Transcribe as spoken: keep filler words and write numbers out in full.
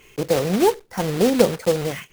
tưởng nhất thành lý luận thường ngày.